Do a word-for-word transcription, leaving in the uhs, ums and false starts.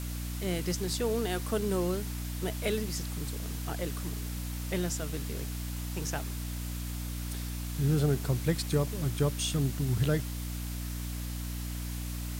Øh, destinationen er jo kun noget med alle visitkontorerne og alle kommuner. Ellers så vil det jo ikke hænge sammen. Det lyder som et komplekst job, og et job, som du heller ikke